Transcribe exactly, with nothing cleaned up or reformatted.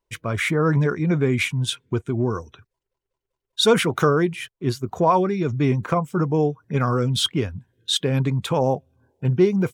by sharing their innovations with the world. Social courage is the quality of being comfortable in our own skin, standing tall, and being the